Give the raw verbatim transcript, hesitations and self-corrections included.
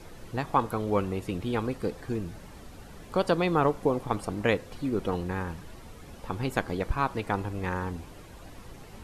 และความกังวลในสิ่งที่ยังไม่เกิดขึ้นก็จะไม่มารบกวนความสำเร็จที่อยู่ตรงหน้าทำให้ศักยภาพในการทำงาน